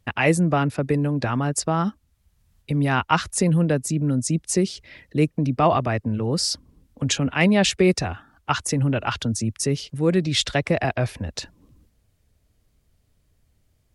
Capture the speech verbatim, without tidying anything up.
eine Eisenbahnverbindung damals war. Im Jahr achtzehnhundertsiebenundsiebzig legten die Bauarbeiten los und schon ein Jahr später, achtzehnhundertachtundsiebzig, wurde die Strecke eröffnet.